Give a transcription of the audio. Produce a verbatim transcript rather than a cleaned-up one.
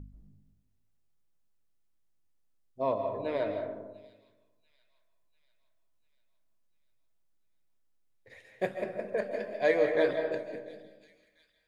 اه انما ايوه فعلا.